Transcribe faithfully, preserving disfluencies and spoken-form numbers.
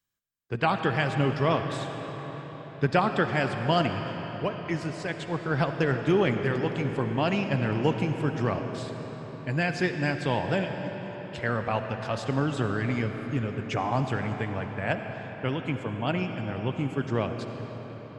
The doctor has no drugs. The doctor has money. What is a sex worker out there doing? They're looking for money and they're looking for drugs. And that's it and that's all. They don't care about the customers or any of, you know, the Johns or anything like that. They're looking for money and they're looking for drugs.